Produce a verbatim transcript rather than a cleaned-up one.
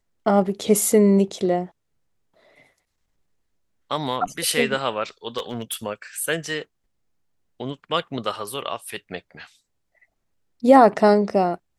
Abi kesinlikle. Ama bir şey daha var. O da unutmak. Sence unutmak mı daha zor, affetmek mi? Ya kanka.